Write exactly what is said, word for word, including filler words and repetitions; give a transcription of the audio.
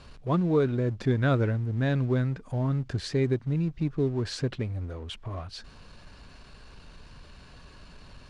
One word led to another, and the man went on to say that many people were settling in those parts.